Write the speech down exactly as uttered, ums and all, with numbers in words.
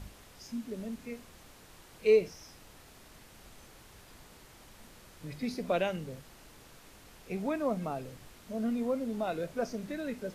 Simplemente es. Me estoy separando. ¿Es bueno o es malo? No, no es ni bueno ni malo. ¿Es placentero o displacentero?